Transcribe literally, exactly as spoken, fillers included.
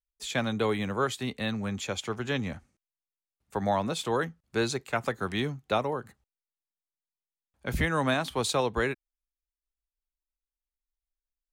Shenandoah University in Winchester, Virginia. For more on this story, visit Catholic Review dot org. A funeral mass was celebrated